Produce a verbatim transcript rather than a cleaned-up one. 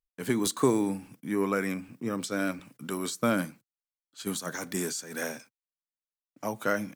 if he was cool, you would let him, you know what I'm saying, do his thing. She was like, I did say that. Okay.